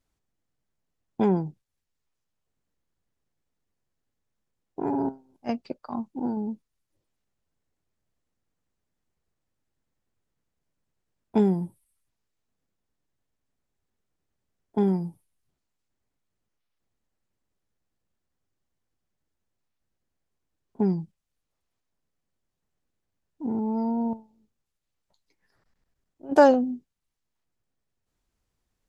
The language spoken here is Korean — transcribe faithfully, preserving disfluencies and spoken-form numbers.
응, 응, 애기가, 응, 응, 응, 응, 응. 근데,